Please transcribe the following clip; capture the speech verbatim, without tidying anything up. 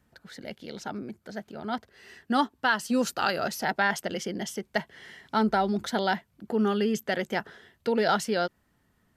silleen kilsan mittaiset jonot. No, pääsi just ajoissa ja päästeli sinne sitten antaumuksella, kun on liisterit ja tuli asioita.